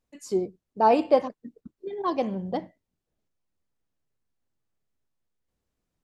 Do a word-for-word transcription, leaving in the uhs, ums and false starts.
그치? 나이대 다 큰일 나겠는데?